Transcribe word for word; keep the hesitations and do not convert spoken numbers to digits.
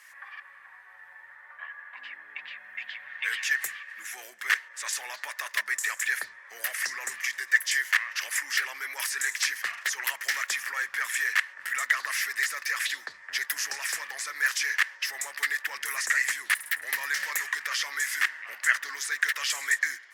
Équipe, nouveau Roubaix, ça sent la patate à Beterbiev. On renfloue la loupe du détective. Je renfloue, j'ai la mémoire sélective. Sur le rap on active la épervier. Puis la garde a fait des interviews. J'ai toujours la foi dans un merdier. Je vois ma bonne étoile de la Skyview. On a les panneaux que t'as jamais vus. On perd de l'oseille que t'as jamais eu.